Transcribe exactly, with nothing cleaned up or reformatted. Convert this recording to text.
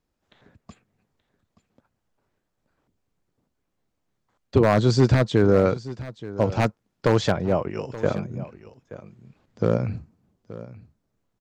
对啊，就是他觉得，就是他觉得，哦，他都想要有这样，要有这样子，对对。